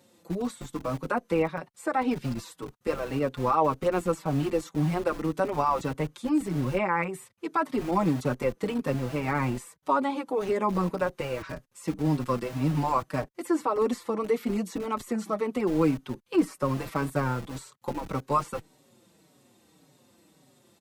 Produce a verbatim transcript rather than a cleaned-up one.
Cursos do Banco da Terra será revisto. Pela lei atual, apenas as famílias com renda bruta anual de até quinze mil reais e patrimônio de até trinta mil reais podem recorrer ao Banco da Terra. Segundo Valdemir Moca, esses valores foram definidos em mil novecentos e noventa e oito e estão defasados. Como a proposta